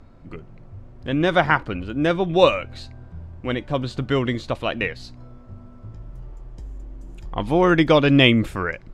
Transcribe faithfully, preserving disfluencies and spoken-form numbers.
Good. It never happens. It never works when it comes to building stuff like this. I've already got a name for it.